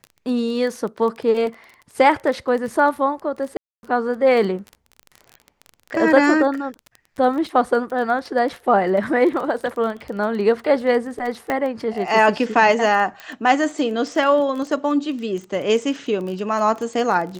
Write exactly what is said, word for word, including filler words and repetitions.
Isso, porque certas coisas só vão acontecer por causa dele. Eu tô Caraca. tentando, tô me esforçando pra não te dar spoiler, mesmo você falando que não liga, porque às vezes é diferente a gente É o que assistir. faz a. Mas assim, no seu, no seu ponto de vista, esse filme, de uma nota, sei lá, de